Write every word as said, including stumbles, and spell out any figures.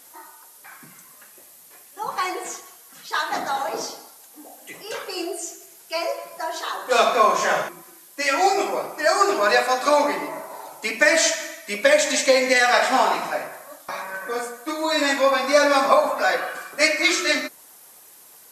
Noch eins. Schaut mal, da ist. Ich bin's. Gell? Da schaut. Ja, da schau. Der Unruhe, der Unruhe, der vertrage ich nicht. Die Pest, die Pest ist gegen die Erkrankheit. Was tue ich denn, wo wenn der nur am Hof bleibt? Das ist dem